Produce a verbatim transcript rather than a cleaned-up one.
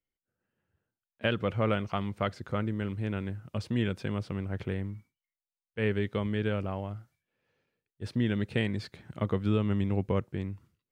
Albert holder en ramme Faxe Kondi mellem hænderne og smiler til mig som en reklame. Bagved går Mette og Laura. Jeg smiler mekanisk og går videre med min robotben.